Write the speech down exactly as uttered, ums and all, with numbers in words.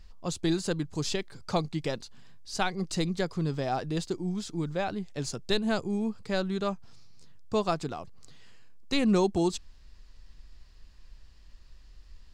og spilles af mit projekt Kongigant. Sangen tænkte jeg kunne være næste uges Uundværlig, altså den her uge, kære lytter, på Radio Loud. Det er no bullshit.